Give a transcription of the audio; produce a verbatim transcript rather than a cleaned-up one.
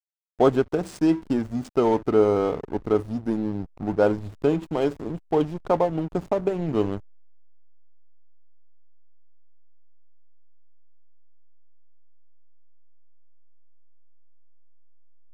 pode até ser que exista outra, outra vida em lugares distantes, mas a gente pode acabar nunca sabendo, né?